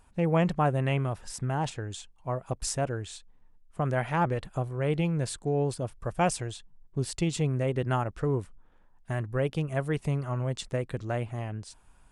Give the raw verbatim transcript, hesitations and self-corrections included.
They went by the name of smashers or upsetters, from their habit of raiding the schools of professors whose teaching they did not approve, and breaking everything on which they could lay hands.